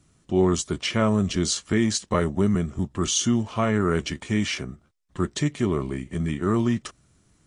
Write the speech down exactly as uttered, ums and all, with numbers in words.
explores the challenges faced by women who pursue higher education, particularly in the early